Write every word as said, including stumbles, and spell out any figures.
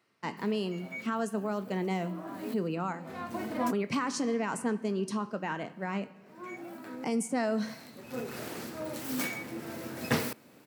I mean, how is the world going to know who we are? When you're passionate about something, you talk about it, right? And so